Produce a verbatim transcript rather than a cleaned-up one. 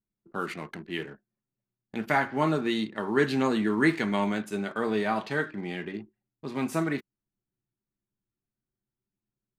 personal computer. In fact, one of the original eureka moments in the early Altair community was when somebody